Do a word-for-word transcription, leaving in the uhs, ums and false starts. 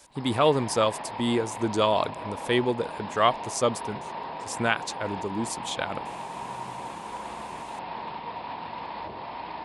He beheld himself to be as the dog in the fable that had dropped the substance to snatch at a delusive shadow.